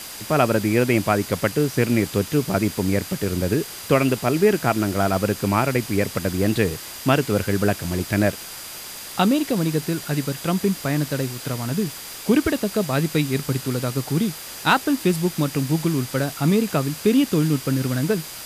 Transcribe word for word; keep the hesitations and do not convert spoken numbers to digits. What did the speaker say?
பாதிப்பால் அவரது இருதயம் பாதிக்கப்பட்டு சிறுநீர் தொற்று பாதிப்பும் ஏற்பட்டிருந்தது. தொடர்ந்து பல்வேறு காரணங்களால் அவருக்கு மாரடைப்பு ஏற்பட்டது என்று மருத்துவர்கள் விளக்கம் அளித்தனர். அமெரிக்க வணிகத்தில் அதிபர் டிரம்பின் பயண தடை உத்தரவானது குறிப்பிடத்தக்க பாதிப்பை ஏற்படுத்தியுள்ளதாக கூறி ஆப்பிள், ஃபேஸ்புக் மற்றும் கூகுள் உட்பட அமெரிக்காவில் பெரிய தொழில்நுட்ப நிறுவனங்கள்